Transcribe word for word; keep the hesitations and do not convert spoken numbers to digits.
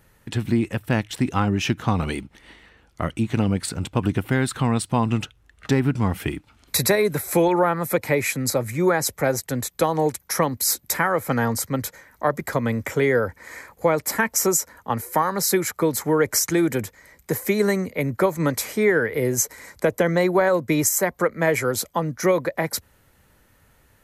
negatively affect the Irish economy. Our economics and public affairs correspondent, David Murphy. Today, the full ramifications of U S President Donald Trump's tariff announcement are becoming clear. While taxes on pharmaceuticals were excluded, the feeling in government here is that there may well be separate measures on drug exports.